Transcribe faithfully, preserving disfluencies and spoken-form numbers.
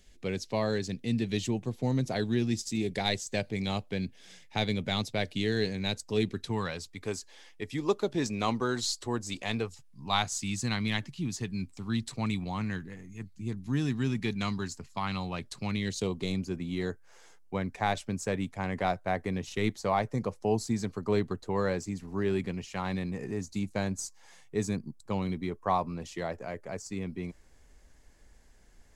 But as far as an individual performance, I really see a guy stepping up and having a bounce back year, and that's Gleyber Torres. Because if you look up his numbers towards the end of last season, I mean, I think he was hitting three twenty-one, or he had, he had really, really good numbers the final like twenty or so games of the year when Cashman said he kind of got back into shape. So I think a full season for Gleyber Torres, he's really going to shine, and his defense isn't going to be a problem this year. I, I, I see him being